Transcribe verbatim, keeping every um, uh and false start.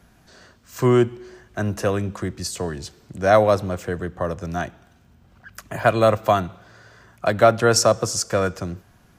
food, and telling creepy stories. That was my favorite part of the night. I had a lot of fun. I got dressed up as a skeleton.